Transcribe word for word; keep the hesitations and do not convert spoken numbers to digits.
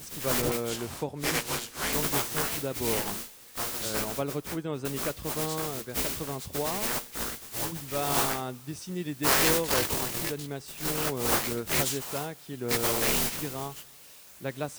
qui va le, le former dans le dessin tout d'abord. Euh, on va le retrouver dans les années quatre-vingts, vers quatre-vingt-trois, où il va dessiner les décors pour un film d'animation euh, de Frazetta, qui est le, qui dira la glace